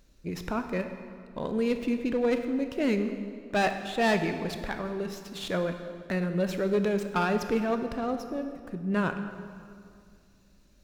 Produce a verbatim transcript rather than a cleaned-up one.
His pocket, only a few feet away from the king, but Shaggy was powerless to show it, and unless Rogodow's eyes beheld the talisman, it could not.